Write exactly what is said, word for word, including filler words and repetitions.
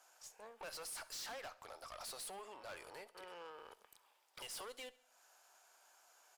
ですね。まあ、それシャイラックなんだからそれそういう風になるよねっていう、うん、でそれで言